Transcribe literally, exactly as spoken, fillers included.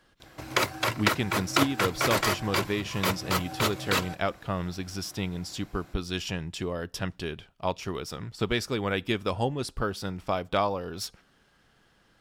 We can conceive of selfish motivations and utilitarian outcomes existing in superposition to our attempted altruism. So basically, when I give the homeless person five dollars,